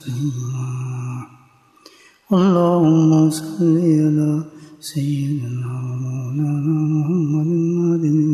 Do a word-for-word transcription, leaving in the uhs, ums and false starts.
اللهم صل على سيدنا مولانا محمد